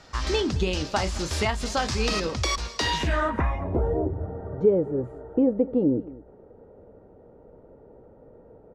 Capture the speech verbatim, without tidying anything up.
Ninguém faz sucesso sozinho. Jesus is the King.